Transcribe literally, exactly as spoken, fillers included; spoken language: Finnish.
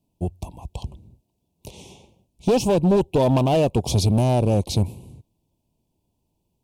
saavuttamaton. Jos voit muuttua oman ajatuksesi määreeksi,